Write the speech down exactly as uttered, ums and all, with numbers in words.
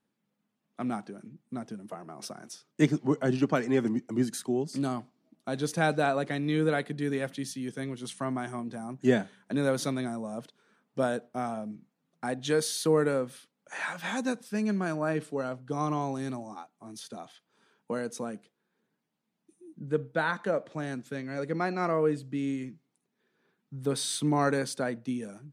I'm not doing not doing environmental science. Yeah, did you apply to any other mu- music schools? No. I just had that. Like, I knew that I could do the F G C U thing, which is from my hometown. Yeah. I knew that was something I loved. But um, I just sort of have had that thing in my life where I've gone all in a lot on stuff, where it's like the backup plan thing, right? Like, it might not always be the smartest idea